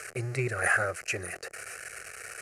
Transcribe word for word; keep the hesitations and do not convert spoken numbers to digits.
Indeed I have, Jeanette.